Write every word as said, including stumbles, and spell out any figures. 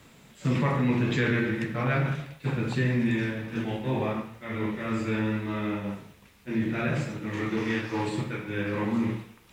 Sunt foarte multe cereri digitale. Cetățeni din Moldova care lucrează în, în Italia, sunt în jur de o mie două sute de români